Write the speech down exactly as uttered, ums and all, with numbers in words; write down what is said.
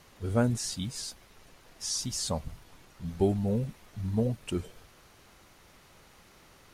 vingt-six, six cents Beaumont-Monteux